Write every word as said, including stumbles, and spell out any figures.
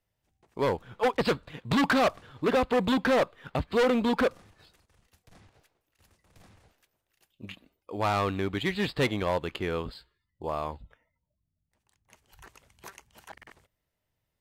Whoa. Oh, it's a blue cup! Look out for a blue cup! A floating blue cup! Wow, Noobus, you're just taking all the kills. Wow.